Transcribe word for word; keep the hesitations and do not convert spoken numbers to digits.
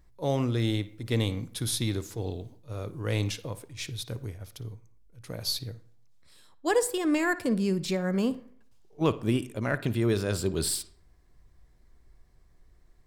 only beginning to see the full uh, range of issues that we have to address here. What is the American view, Jeremy? Look, the American view is as it was